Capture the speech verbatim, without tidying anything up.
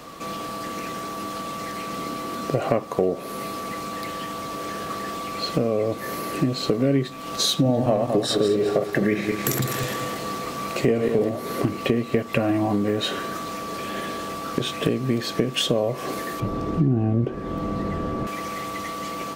the huckle. So it's a very small huckle, so you have to be careful and take your time on this. Just take these bits off and